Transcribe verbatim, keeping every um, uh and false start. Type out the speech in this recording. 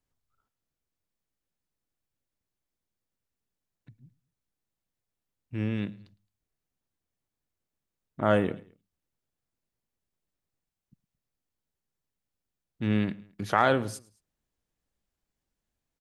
امم. ايوه. امم، مش عارف.